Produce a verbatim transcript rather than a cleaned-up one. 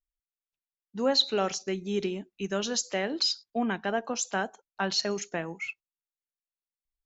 Dues flors de lliri i dos estels, un a cada costat, als seus peus.